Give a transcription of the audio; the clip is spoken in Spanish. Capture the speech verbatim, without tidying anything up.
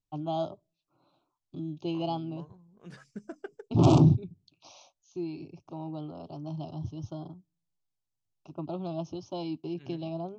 al lado, un té grande. ¿Cómo? Sí, es como cuando agrandas la gaseosa, que compras una gaseosa y pedís que la Ujú. agrandes.